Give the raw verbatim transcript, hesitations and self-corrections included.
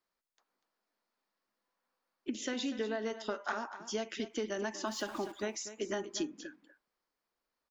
Il s'agit de la lettre A diacritée d'un accent circonflexe et d'un tilde.